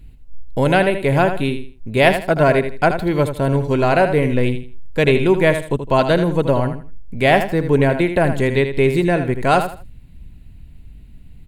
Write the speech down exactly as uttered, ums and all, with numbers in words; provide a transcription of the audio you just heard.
ਉਨ੍ਹਾਂ ਨੇ ਕਿਹਾ ਕਿ ਗੈਸ ਆਧਾਰਿਤ ਅਰਥਵਿਵਸਥਾ ਨੂੰ ਹੁਲਾਰਾ ਦੇਣ ਲਈ ਘਰੇਲੂ ਗੈਸ ਉਤਪਾਦਨ ਨੂੰ ਵਧਾਉਣ, ਗੈਸ ਦੇ ਬੁਨਿਆਦੀ ਢਾਂਚੇ ਦੇ ਤੇਜ਼ੀ ਨਾਲ ਵਿਕਾਸ